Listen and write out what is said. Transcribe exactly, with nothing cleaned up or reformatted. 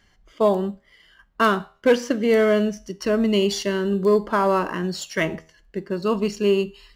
phone are perseverance, determination, willpower, and strength. Because obviously